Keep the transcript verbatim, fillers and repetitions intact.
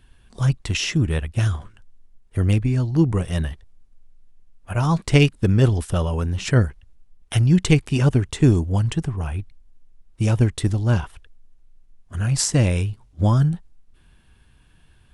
like to shoot at a gown. There may be a lubra in it. But I'll take the middle fellow in the shirt, and you take the other two, one to the right, the other to the left. When I say one,